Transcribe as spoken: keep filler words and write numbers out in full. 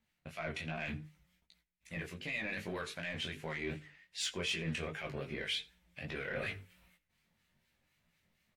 the five two nine. And if we can, and if it works financially for you, squish it into a couple of years and do it early.